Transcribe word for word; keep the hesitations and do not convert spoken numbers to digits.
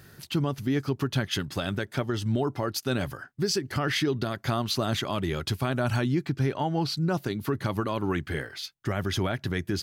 two-month vehicle protection plan that covers more parts than ever. Visit carshield.com slash audio to find out how you could pay almost nothing for covered auto repairs. Drivers who activate this